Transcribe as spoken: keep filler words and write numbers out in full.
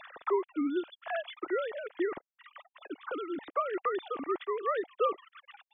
Go to the patch, but I have you. It's kind of inspired by some virtual life stuff.